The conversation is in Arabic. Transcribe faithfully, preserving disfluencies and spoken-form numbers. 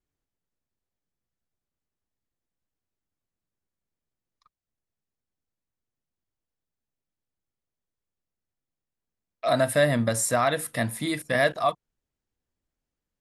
انا فاهم، بس عارف كان في افيهات أك...